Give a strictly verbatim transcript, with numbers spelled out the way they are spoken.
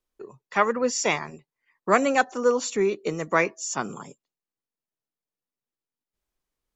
covered with sand, running up the little street in the bright sunlight.